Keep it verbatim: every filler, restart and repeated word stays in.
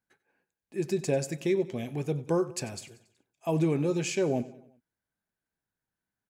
is to test the cable plant with a burnt tester. I'll do another show on